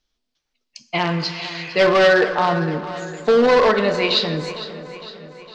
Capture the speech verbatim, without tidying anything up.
And there were um, four organizations